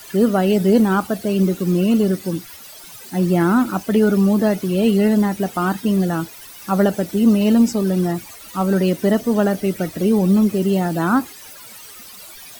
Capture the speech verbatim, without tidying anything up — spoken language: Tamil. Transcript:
வயது நாற்பத்தைந்துக்கு மேல் இருக்கும். ஐயா, அப்படி ஒரு மூதாட்டியை ஈழ நாட்டில் பார்த்தீங்களா? அவளை பற்றி மேலும் சொல்லுங்க. அவளுடைய பிறப்பு வளர்ப்பை பற்றி ஒன்றும் தெரியாதா?